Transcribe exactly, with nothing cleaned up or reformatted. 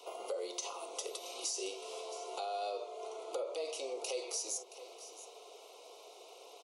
very talented, you see. Uh, but baking cakes is